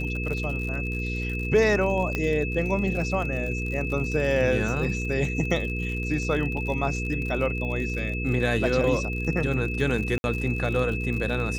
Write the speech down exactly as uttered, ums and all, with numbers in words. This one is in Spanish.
muchas personas, pero eh, tengo mis razones, entonces ¿Ya? este sí soy un poco más team calor, como dice Mira, la yo, chaviza. yo, no, yo no entiendo al team calor, al team verano, así